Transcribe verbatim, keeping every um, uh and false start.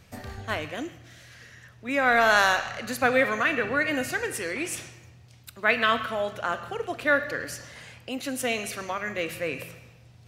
Hi again. We are, uh, just by way of reminder, we're in a sermon series right now called uh, Quotable Characters, Ancient Sayings for Modern Day Faith.